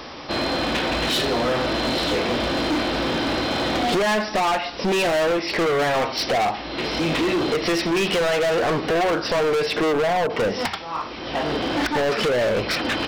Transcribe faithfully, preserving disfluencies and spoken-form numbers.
Yeah, Stosh, it's me. I always screw around with stuff. Yes, you do. It's this week and I got I'm bored, so I'm gonna screw around with this. Okay.